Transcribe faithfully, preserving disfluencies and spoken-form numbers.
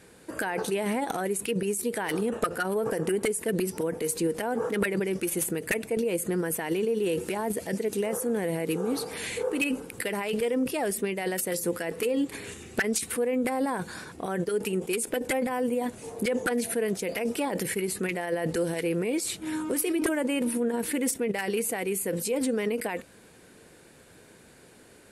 काट लिया है और इसके बीज निकाली है। पका हुआ कद्दू तो इसका बीज बहुत टेस्टी होता है और इतने बड़े बड़े पीसेस में कट कर लिया। इसमें मसाले ले लिए, एक प्याज, अदरक, लहसुन और हरी मिर्च। फिर एक कढ़ाई गरम किया, उसमें डाला सरसों का तेल, पंचफोरन डाला और दो तीन तेज पत्ता डाल दिया। जब पंचफोरन चटक गया तो फिर इसमें डाला दो हरी मिर्च, उसे भी थोड़ा देर भूना। फिर उसमें डाली सारी सब्जियां जो मैंने काट